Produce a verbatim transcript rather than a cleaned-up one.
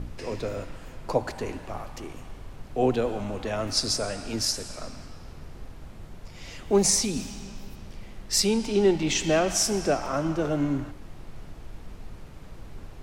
Oder Cocktailparty. Oder, um modern zu sein, Instagram. Und Sie, sind Ihnen die Schmerzen der anderen